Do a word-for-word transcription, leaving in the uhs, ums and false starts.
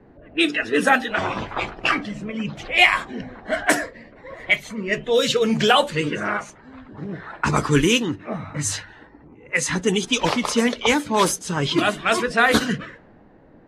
Gibt das, wir sind verdammtes Militär. Hetzen hier durch, unglaublich ist das. Aber Kollegen, es, es hatte nicht die offiziellen Air Force-Zeichen. Was, was für Zeichen?